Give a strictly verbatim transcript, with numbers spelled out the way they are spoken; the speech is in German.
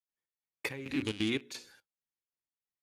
Kate überlebt.